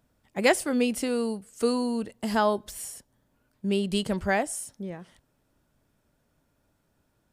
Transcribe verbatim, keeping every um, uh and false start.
I guess for me too, food helps me decompress. Yeah.